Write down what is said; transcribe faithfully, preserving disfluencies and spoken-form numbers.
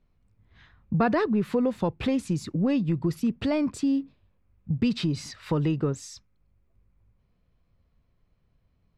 Badagry follow for places where you go see plenty beaches for Lagos.